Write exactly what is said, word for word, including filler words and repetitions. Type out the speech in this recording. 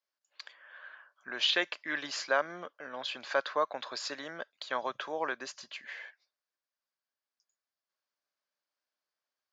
Le cheikh-ul-Islam lance une fatwa contre Selim qui en retour le destitue.